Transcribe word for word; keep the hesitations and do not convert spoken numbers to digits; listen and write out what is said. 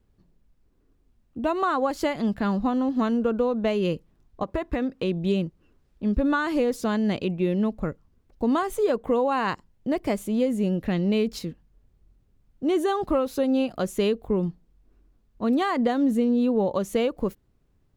Dɔm a wɔhyɛ nkanhɔ no hɔn dodow bɛyɛ ɔpepem ebien, mpem ahanson na aduonu kron. Kumasi yɛ kurow a ne kɛseyɛ dzi nkran n'ekyir. Ne dzinnkoro so nye Osɛe kurom. Onyaa dɛm dzin yi wɔ Osɛe Kofi